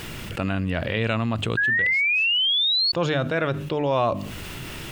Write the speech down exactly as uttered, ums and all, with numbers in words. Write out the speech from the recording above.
ja Eira Noma George Best. Tosiaan tervetuloa